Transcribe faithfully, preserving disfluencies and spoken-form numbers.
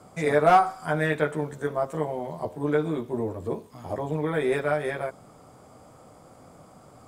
ఏరా అనేటటువంటిది మాత్రం అప్పుడు లేదు, ఇప్పుడు ఉండదు. ఆ రోజున కూడా ఏరా ఏరా